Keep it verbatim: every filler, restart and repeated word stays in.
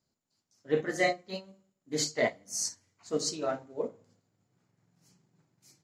representing distance. So see on board.